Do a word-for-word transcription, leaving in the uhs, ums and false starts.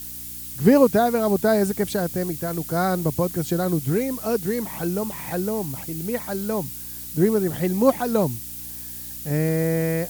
גבירותיי ורבותיי, איזה כיף שאתם איתנו כאן בפודקאסט שלנו Dream a Dream, חלום חלום, חלמי חלום, Dream a Dream, חלמו חלום. Uh,